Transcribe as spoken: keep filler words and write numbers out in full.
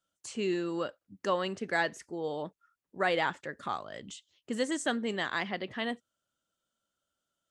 to going to grad school right after college, because this is something that I had to kind of